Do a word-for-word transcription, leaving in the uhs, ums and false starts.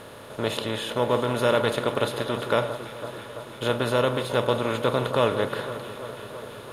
Myślisz, mogłabym zarabiać jako prostytutka? Żeby zarobić na podróż dokądkolwiek.